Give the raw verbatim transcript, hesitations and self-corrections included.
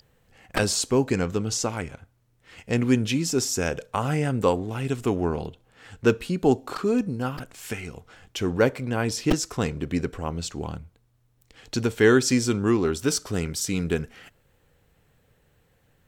as spoken of the Messiah. And when Jesus said, "I am the light of the world," the people could not fail to recognize his claim to be the promised one. To the Pharisees and rulers, this claim seemed an